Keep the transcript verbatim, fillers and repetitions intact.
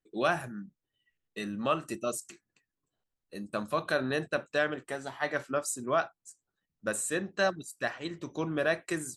وهم المالتي تاسكينج. انت مفكر ان انت بتعمل كذا حاجة في نفس الوقت، بس انت مستحيل تكون مركز